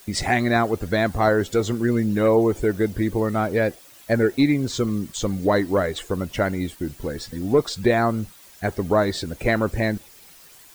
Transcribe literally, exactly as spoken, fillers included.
He's hanging out with the vampires, doesn't really know if they're good people or not yet. And they're eating some, some white rice from a Chinese food place. And he looks down at the rice, and the camera pans